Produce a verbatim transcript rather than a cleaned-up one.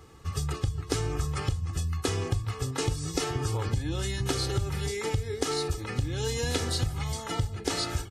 For millions of years and millions of homes,